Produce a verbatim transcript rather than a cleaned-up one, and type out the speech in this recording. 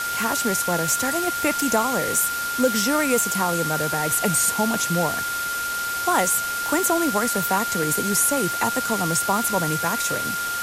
Cashmere sweaters starting at fifty dollars. Luxurious Italian leather bags, and so much more. Plus, Quince only works with factories that use safe, ethical, and responsible manufacturing.